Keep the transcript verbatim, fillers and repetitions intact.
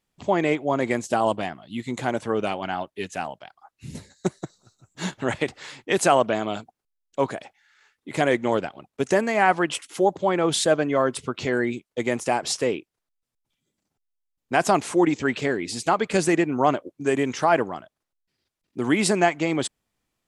point eight one against Alabama. You can kind of throw that one out. It's Alabama, right? It's Alabama. Okay. You kind of ignore that one. But then they averaged four point oh seven yards per carry against App State. And that's on forty-three carries. It's not because they didn't run it. They didn't try to run it. The reason that game was